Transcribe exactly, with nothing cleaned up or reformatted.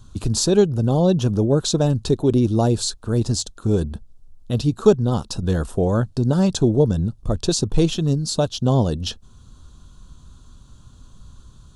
He considered the knowledge of the works of antiquity life's greatest good, and he could not, therefore, deny to woman participation in such knowledge.